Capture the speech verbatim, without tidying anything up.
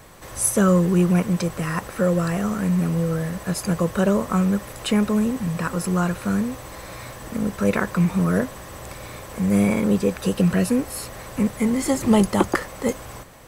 So we went and did that for a while, and then we were a snuggle puddle on the trampoline, and that was a lot of fun. And then we played Arkham Horror, and then we did Cake and Presents, and, and this is my duck that